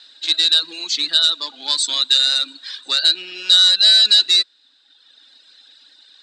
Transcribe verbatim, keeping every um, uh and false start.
تجد له شهابا رصدا وأنا لا ندري